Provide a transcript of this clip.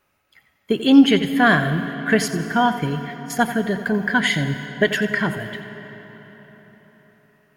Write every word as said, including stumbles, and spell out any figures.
The injured fan, Chris McCarthy, suffered a concussion but recovered.